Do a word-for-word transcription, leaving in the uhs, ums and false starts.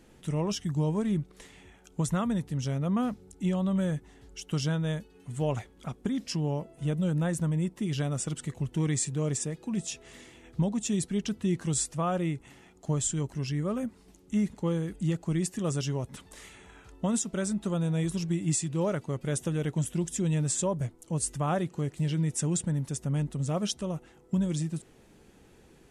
Futurološki govori o znamenitim ženama i onome što žene vole. A priču o jednoj od najznamenitijih žena srpske kulture, Isidori Sekulić, moguće je ispričati kroz stvari koje su je okruživale i koje je koristila za života. One su prezentovane na izložbi Isidora, koja predstavlja rekonstrukciju njene sobe od stvari koje je književnica usmenim testamentom zaveštala Univerzitet.